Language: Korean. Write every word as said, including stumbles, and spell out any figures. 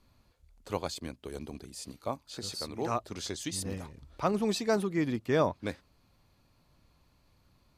들어가시면 또 연동돼 있으니까 실시간으로 그렇습니다. 들으실 수 있습니다. 네. 방송 시간 소개해드릴게요. 네.